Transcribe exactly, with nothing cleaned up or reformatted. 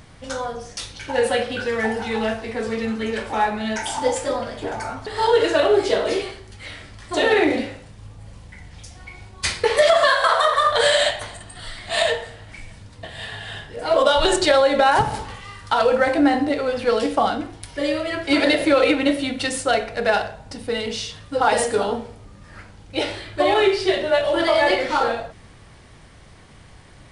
There's like heaps of residue left because we didn't leave it five minutes. They're still on the camera. Holy, is that all the jelly? Dude! Well, that was jelly bath. I would recommend it. It was really fun. But you want me to put even it? if you're even if you've just like about to finish the high school. One. Yeah. Holy shit! Did I all put it in the cup?